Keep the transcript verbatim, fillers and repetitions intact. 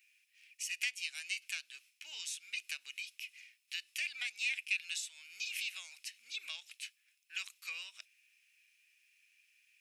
c'est-à-dire un état de pause métabolique de telle manière qu'elles ne sont ni vivantes ni mortes, leur corps